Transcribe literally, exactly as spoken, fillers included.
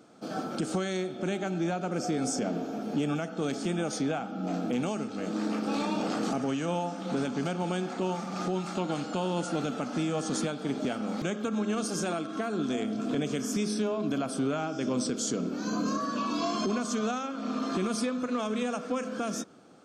que fue precandidata presidencial y en un acto de generosidad enorme apoyó desde el primer momento junto con todos los del Partido Social Cristiano. Héctor Muñoz es el alcalde en ejercicio de la ciudad de Concepción, una ciudad que no siempre nos abría las puertas.